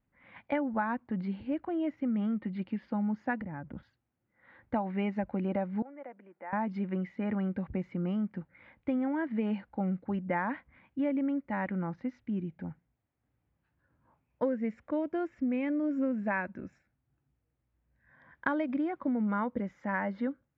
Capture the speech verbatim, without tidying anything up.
É o ato de reconhecimento de que somos sagrados. Talvez acolher a vulnerabilidade e vencer o entorpecimento tenham a ver com cuidar e alimentar o nosso espírito. Os escudos menos usados. Alegria como mau presságio,